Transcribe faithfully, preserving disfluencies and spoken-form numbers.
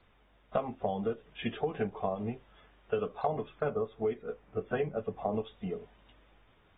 Dumbfounded, she told him calmly that a pound of feathers weighed the same as a pound of steel.